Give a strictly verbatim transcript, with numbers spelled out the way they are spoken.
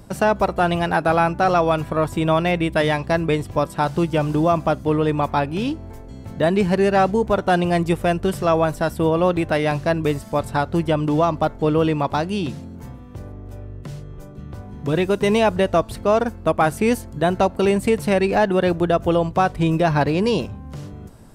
Selasa pertandingan Atalanta lawan Frosinone ditayangkan beIN Sport satu jam dua empat puluh lima pagi. Dan di hari Rabu pertandingan Juventus lawan Sassuolo ditayangkan beIN Sport satu jam dua empat puluh lima pagi. Berikut ini update top skor, top assist, dan top clean sheet Serie A dua ribu dua puluh empat hingga hari ini.